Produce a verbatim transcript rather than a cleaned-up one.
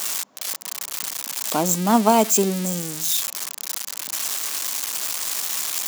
познавательный